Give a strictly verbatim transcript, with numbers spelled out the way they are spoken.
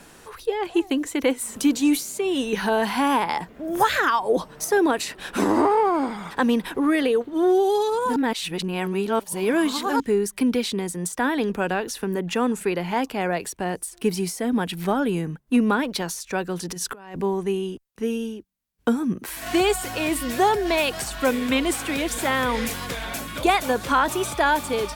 Oh, yeah, he thinks it is. Did you see her hair? Wow! So much. I mean, really, what? The Mashvishnian of Zero shampoos, conditioners and styling products from the John Frieda hair care experts gives you so much volume, you might just struggle to describe all the... the... oomph. This is The Mix from Ministry of Sound. Get the party started.